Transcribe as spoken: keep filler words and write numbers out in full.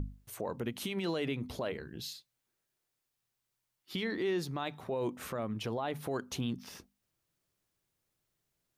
before, but accumulating players. Here is my quote from July fourteenth,